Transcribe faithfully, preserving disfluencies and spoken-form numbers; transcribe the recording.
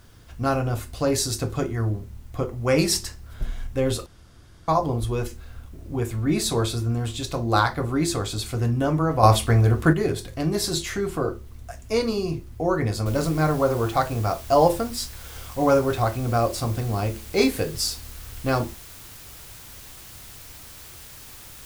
not enough places to put your put waste. There's problems with with resources, and there's just a lack of resources for the number of offspring that are produced. And this is true for any organism. It doesn't matter whether we're talking about elephants or whether we're talking about something like aphids. Now,